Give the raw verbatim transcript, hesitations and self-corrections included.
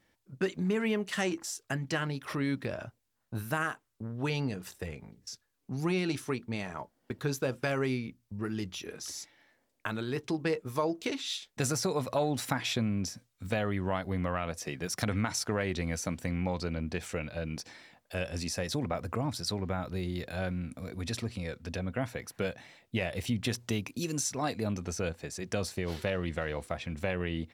But Miriam Cates and Danny Kruger, that wing of things, really freak me out because they're very religious and a little bit Volkish. There's a sort of old-fashioned, very right-wing morality that's kind of masquerading as something modern and different. And uh, as you say, it's all about the graphs. It's all about the... Um, we're just looking at the demographics. But yeah, if you just dig even slightly under the surface, it does feel very, very old-fashioned, very